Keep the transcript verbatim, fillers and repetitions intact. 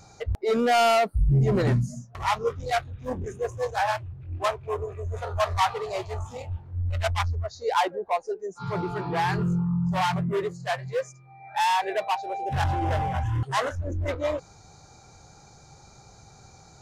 In a few minutes. I'm looking at two businesses. I have one clothing business and one marketing agency. In a Pashapashi, I do consultancy for different brands. So I'm a creative strategist. And in a Pashapashi, the fashion designing. Honestly speaking,